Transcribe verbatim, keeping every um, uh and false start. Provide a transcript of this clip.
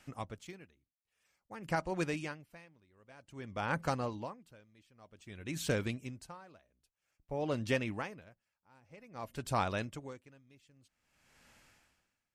opportunity. One couple with a young family are about to embark on a long-term mission opportunity serving in Thailand. Paul and Jenny Rayner are heading off to Thailand to work in a missions